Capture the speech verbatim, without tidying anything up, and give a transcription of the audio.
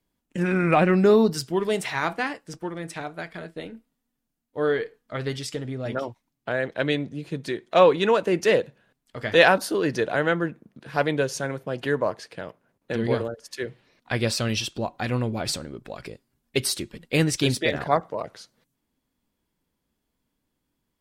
I don't know. Does Borderlands have that? Does Borderlands have that kind of thing? Or are they just going to be like... No. I I mean, you could do... Oh, you know what? They did. Okay. They absolutely did. I remember having to sign with my Gearbox account in Borderlands two. I guess Sony's just block... I don't know why Sony would block it. It's stupid. And this game's been out. Cock blocks.